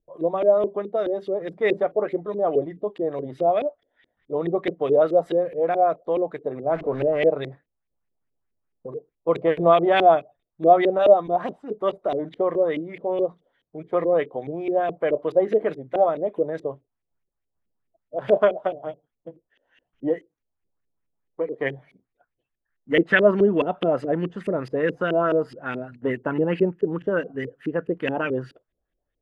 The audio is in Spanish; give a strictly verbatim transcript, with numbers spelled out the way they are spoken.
no me había dado cuenta de eso, ¿eh? Es que decía, por ejemplo, mi abuelito que en Orizaba, lo único que podías hacer era todo lo que terminaba con E R, por- porque no había, no había nada más, entonces estaba un chorro de hijos, un chorro de comida, pero pues ahí se ejercitaban, ¿eh? Con eso. Y, hay- bueno, que- y hay chavas muy guapas, hay muchas francesas, ah, de, también hay gente, mucha de, fíjate que árabes.